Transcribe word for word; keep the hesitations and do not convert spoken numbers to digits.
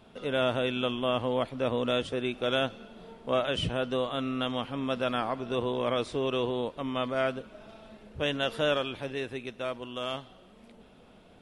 لا إله إلا الله وحده لا شريك له وأشهد أن محمدا عبده ورسوله أما بعد فإن خير الحديث كتاب الله